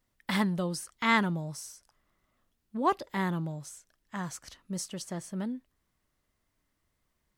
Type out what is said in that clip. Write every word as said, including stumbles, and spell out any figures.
And those animals." "What animals?" asked Mister Sesamon.